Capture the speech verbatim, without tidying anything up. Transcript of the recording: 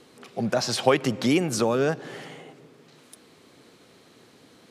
um das es heute gehen soll,